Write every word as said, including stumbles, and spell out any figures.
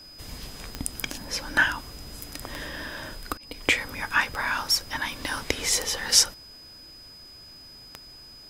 So now, I'm going to trim your eyebrows, and I know these scissors